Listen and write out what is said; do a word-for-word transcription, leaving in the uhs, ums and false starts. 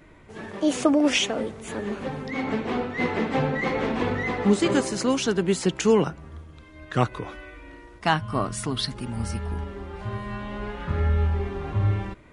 I slušalicama. Muzika se sluša da bi se čula. Kako? Kako slušati muziku?